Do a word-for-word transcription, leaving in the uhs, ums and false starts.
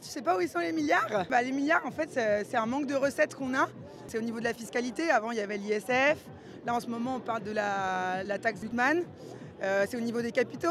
Je sais pas où ils sont les milliards. Bah, les milliards, en fait, c'est un manque de recettes qu'on a. C'est au niveau de la fiscalité. Avant, il y avait l'I S F. Là, en ce moment, on parle de la, la taxe Zuckman. Euh, c'est au niveau des capitaux.